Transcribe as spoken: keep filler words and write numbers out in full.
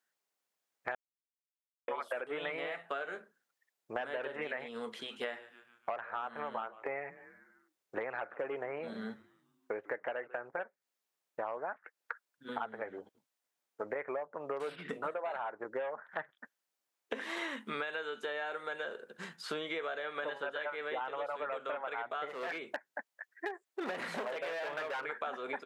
दर्जी नहीं है पर मैं दर्जी नहीं हूँ, ठीक है। और हाथ में बांधते हैं लेकिन हथकड़ी नहीं, तो इसका करेक्ट आंसर क्या होगा? हथकड़ी। तो देख लो तुम दो दो दो दो बार हार चुके हो। मैंने सोचा यार, मैंने सुई के बारे में मैंने तो सोचा कि भाई चलो सुई तो डॉक्टर के पास होगी, मैंने सोचा कि डॉक्टर के पास होगी।